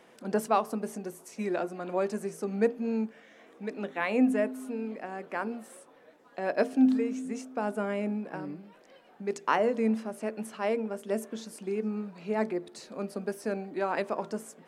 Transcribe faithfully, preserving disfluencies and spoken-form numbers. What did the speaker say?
Und das war auch so ein bisschen das Ziel. Also man wollte sich so mitten, mitten reinsetzen, äh, ganz äh, öffentlich sichtbar sein, ähm, mhm. mit all den Facetten zeigen, was lesbisches Leben hergibt und so ein bisschen, ja, einfach auch das